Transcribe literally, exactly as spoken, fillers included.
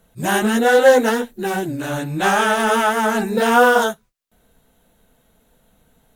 Na na na na na na na na.